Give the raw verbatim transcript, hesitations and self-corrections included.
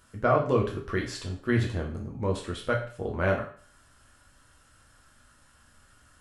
He bowed low to the priest and greeted him in the most respectful manner.